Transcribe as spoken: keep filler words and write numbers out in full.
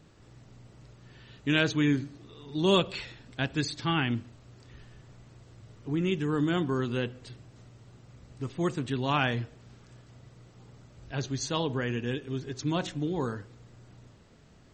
You know, as we look at this time, we need to remember that the fourth of July, as we celebrated it, it was, it's much more